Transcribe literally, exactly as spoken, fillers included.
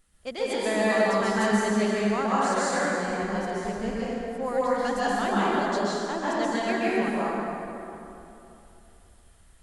It is a very long time since I drank water, certainly, Missus Pickwick, for to the best of my knowledge, I was never here before.